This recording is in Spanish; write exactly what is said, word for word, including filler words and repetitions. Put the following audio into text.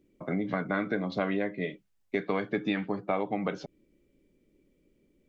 bastante impactante, no sabía que, que todo este tiempo he estado conversando